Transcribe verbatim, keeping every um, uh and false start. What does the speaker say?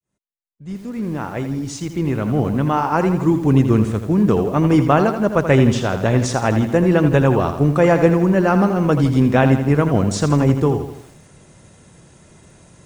Dito rin nga ay iisipin ni Ramon na maaaring grupo ni Don Facundo ang may balak na patayin siya dahil sa alitan nilang dalawa kung kaya ganoon na lamang ang magiging galit ni Ramon sa mga ito.